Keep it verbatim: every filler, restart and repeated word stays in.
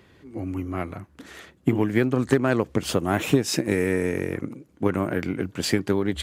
o muy mala. Y volviendo al tema de los personajes, eh, bueno, el, el presidente Boric